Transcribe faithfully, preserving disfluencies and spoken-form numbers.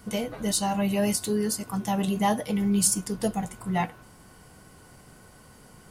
De desarrolló estudios de contabilidad en un instituto particular.